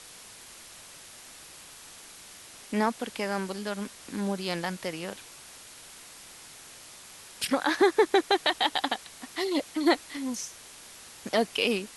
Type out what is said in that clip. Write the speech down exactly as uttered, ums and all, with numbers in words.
No, porque Dumbledore murió en la anterior. Ok.